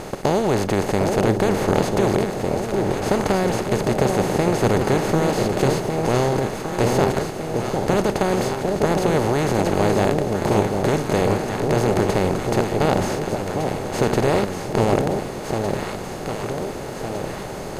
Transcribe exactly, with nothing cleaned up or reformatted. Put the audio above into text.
always do things that are good for us, do we? Sometimes it's because the things that are good for us just, well, they suck. But other times, perhaps we have reasons why that, quote, good thing doesn't pertain to us. So today, I want to